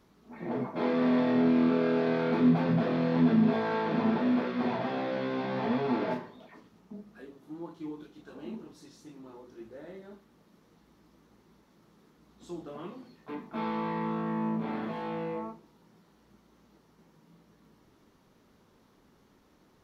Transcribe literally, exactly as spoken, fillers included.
Aí um aqui, outro aqui também, para vocês terem uma outra ideia. Soldando.